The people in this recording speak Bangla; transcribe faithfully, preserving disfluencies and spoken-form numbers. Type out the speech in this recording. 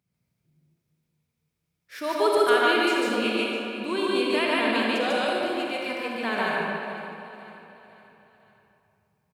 সবুজ আবির ছড়িয়ে দুই নেতার নামে জয়ধ্বনি দিতে থাকেন তারা।